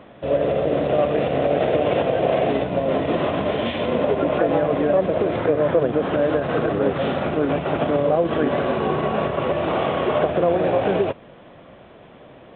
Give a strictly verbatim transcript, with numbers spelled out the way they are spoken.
L'auto